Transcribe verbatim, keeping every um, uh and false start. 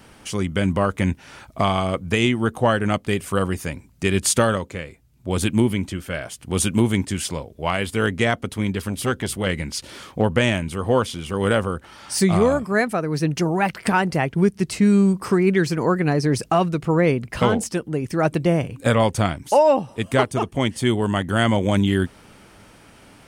Actually, Ben Barkin, uh, they required an update for everything. Did it start okay? Was it moving too fast? Was it moving too slow? Why is there a gap between different circus wagons or bands or horses or whatever? So your uh, grandfather was in direct contact with the two creators and organizers of the parade constantly oh, throughout the day? At all times. Oh! It got to the point, too, where my grandma one year